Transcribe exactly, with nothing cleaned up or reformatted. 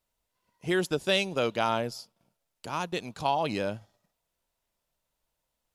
Here's the thing, though, guys. God didn't call you